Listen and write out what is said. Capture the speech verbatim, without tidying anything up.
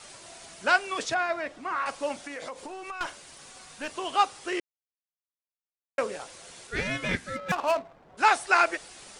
لن نشارك معكم في حكومة لتغطي لسنا